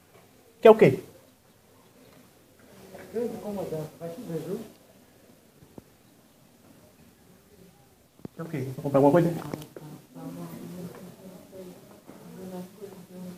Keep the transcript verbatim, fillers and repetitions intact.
Que é o quê? Vai chover, viu? Que é o quê? Vou comprar alguma coisa?